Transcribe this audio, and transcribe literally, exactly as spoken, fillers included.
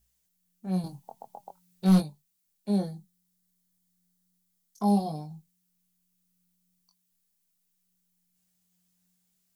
응, 응, 응, 어.